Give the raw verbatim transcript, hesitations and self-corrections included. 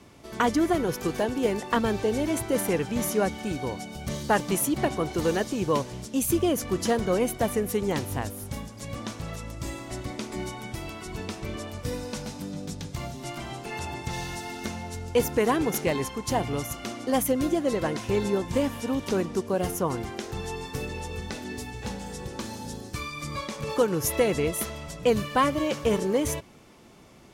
Ayúdanos tú también a mantener este servicio activo. Participa con tu donativo y sigue escuchando estas enseñanzas. Esperamos que al escucharlos, la semilla del Evangelio dé fruto en tu corazón. Con ustedes, el Padre Ernesto